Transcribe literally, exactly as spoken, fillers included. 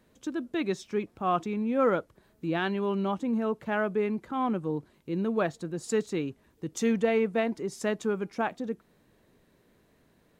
to the biggest street party in Europe, the annual Notting Hill Caribbean Carnival in the west of the city. The two-day event is said to have attracted a